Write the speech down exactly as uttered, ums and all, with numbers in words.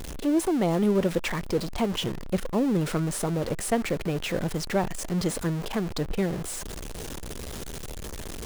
He was a man who would have attracted attention, if only from the somewhat eccentric nature of his dress and his unkempt appearance.